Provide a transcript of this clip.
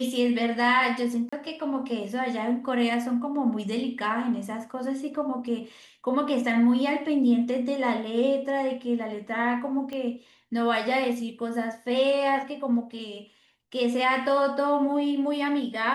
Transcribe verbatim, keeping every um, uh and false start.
Y sí, es verdad, yo siento que como que eso allá en Corea son como muy delicadas en esas cosas y como que, como que están muy al pendiente de la letra, de que la letra como que no vaya a decir cosas feas, que como que, que sea todo, todo muy, muy amigable.